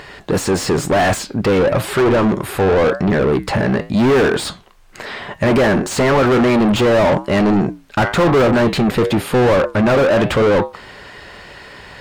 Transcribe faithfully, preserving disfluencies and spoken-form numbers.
This is his last day of freedom for nearly ten years. And again, Sam would remain in jail, and in October of nineteen fifty-four, another editorial